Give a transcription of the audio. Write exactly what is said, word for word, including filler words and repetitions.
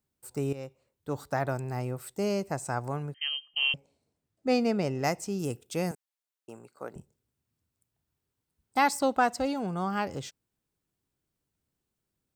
گفته دختران نیفته تصور میکنید بین ملتی یک جنس میکنید. در صحبت‌های اونا هر اشاره